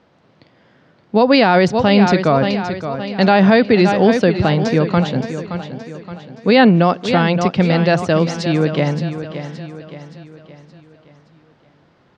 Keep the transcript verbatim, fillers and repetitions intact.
What we are is plain to God, and I hope it is also plain to your conscience. We are not trying to commend ourselves to you again.